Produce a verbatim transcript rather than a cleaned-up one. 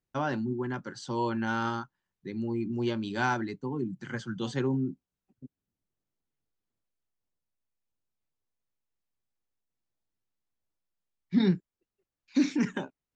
de muy buena persona, de muy, muy amigable, todo, y resultó ser un...